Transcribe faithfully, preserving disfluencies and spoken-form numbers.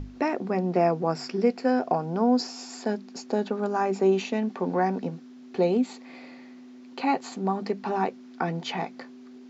Back when there was little or no sterilization program in place, cats multiplied unchecked.